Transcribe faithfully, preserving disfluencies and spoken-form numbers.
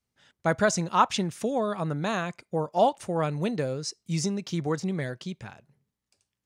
by pressing Option four on the Mac or Alt four on Windows using the keyboard's numeric keypad.